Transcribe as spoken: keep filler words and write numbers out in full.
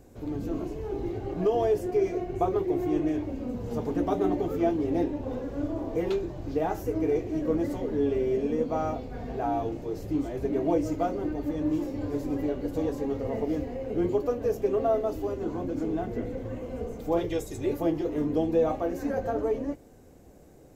Tú mencionas, no es que Batman confíe en él, o sea, porque Batman no confía ni en él. Él le hace creer y con eso le eleva la autoestima. Es de que, güey, si Batman confía en mí, eso significa que estoy haciendo el trabajo bien. Lo importante es que no nada más fue en el run de Green Lantern. Fue en Justice League. Fue en, en donde apareciera Kal Rayner.